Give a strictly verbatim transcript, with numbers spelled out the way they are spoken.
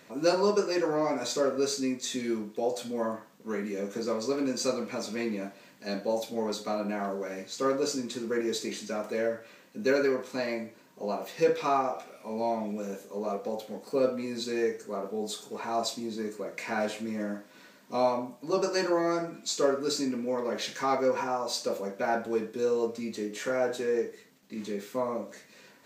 And then a little bit later on, I started listening to Baltimore radio because I was living in southern Pennsylvania, and Baltimore was about an hour away. Started listening to the radio stations out there, and there they were playing a lot of hip-hop, along with a lot of Baltimore club music, a lot of old-school house music like Kashmir. Um, a little bit later on, started listening to more like Chicago house, stuff like Bad Boy Bill, D J Tragic, D J Funk.